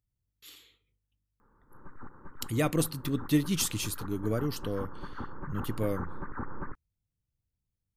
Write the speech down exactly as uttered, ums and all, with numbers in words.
Я просто вот теоретически чисто говорю, что, ну, типа,